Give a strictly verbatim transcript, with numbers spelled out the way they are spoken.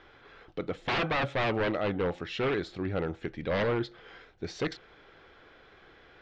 But the five by five one I know for sure is three hundred fifty dollars. The six